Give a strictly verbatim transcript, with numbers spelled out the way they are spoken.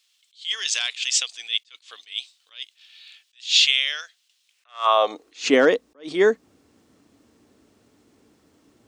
here is actually something they took from me, right? The share, um, share it right here.